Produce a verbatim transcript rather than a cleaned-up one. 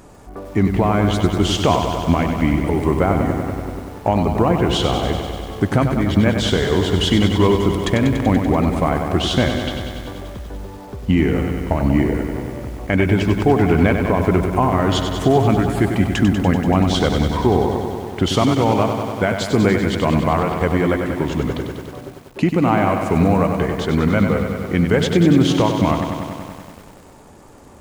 implies that the stock might be overvalued. On the brighter side, the company's net sales have seen a growth of ten point one five percent year on year, and it has reported a net profit of Rs four hundred fifty-two point one seven crore. To sum it all up, that's the latest on Bharat Heavy Electricals Limited. Keep an eye out for more updates, and remember, investing in the stock market